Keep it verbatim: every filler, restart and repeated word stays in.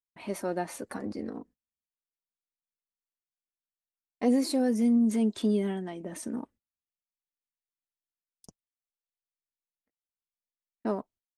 へそ出す感じの。私は全然気にならない出すの。そう。